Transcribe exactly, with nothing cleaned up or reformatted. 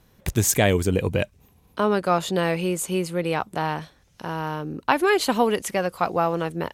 the scales a little bit? Oh my gosh, no, he's he's really up there. Um, I've managed to hold it together quite well when I've met